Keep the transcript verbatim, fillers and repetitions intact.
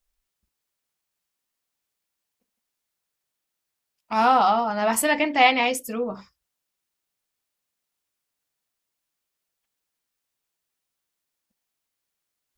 اه اه، انا بحسبك انت يعني عايز تروح.